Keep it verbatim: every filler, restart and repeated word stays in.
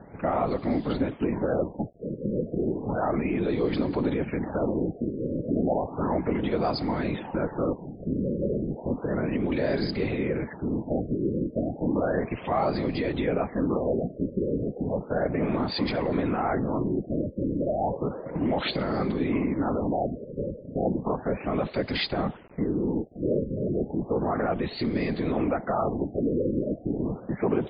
casa, como o presidente realiza, e hoje não poderia ser comemoração pelo Dia das Mães, dessas centenas de mulheres guerreiras que estão na Assembleia, que fazem o dia a dia da Assembleia, que recebem uma singela homenagem, mostrando e, na verdade, como professão da fé cristã, e todo um agradecimento em nome da casa, do poder e, sobretudo,